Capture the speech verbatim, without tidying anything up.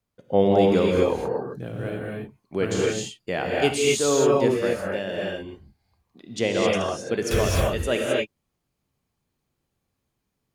only go forward. Yeah, right, right. Which, which yeah, yeah, it's, it's so different than Jane Austen, but it's fun. It's like, like